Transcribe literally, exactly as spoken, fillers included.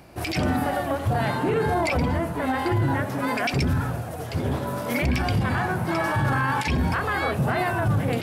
そのコスは ユーフォー を目指した幕になっています。地面の玉の強さは天の岩山の平